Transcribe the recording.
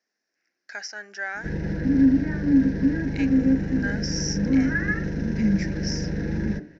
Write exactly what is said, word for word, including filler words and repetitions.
Cassandra, Agnes, and Patrice.